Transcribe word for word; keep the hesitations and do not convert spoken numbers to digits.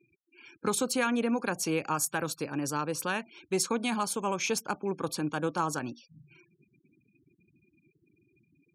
Pro sociální demokracii a Starosty a nezávislé by shodně hlasovalo šest celá pět procenta dotázaných.